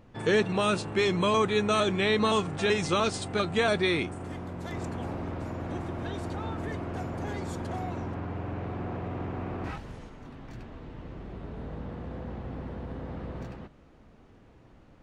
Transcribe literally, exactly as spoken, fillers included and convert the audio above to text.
It must be mowed in the name of Jesus Spaghetti. Hit the pace car! Hit the pace car! Hit the pace car!